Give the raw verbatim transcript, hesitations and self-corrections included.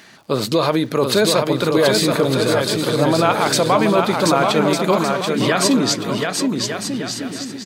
zdĺhavý proces a potrebuje aj synchronizáciu. To znamená, ak sa bavíme o týchto náčelníkoch, ja si myslím, ja si myslím,